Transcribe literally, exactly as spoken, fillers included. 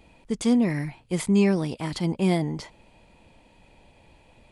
The dinner is nearly at an end.